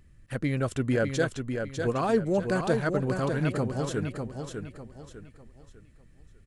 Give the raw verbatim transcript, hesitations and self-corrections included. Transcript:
happy enough to be abject, to be abject. But I want that to happen without any compulsion.